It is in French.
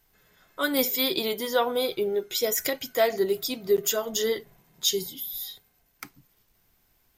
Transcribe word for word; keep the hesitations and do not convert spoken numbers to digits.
En effet, il est désormais une pièce capitale de l'équipe de Jorge Jesus.